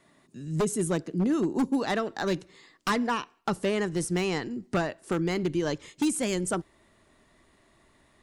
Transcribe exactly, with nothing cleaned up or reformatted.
this is like new. I don't like, I'm not a fan of this man, but for men to be like, he's saying something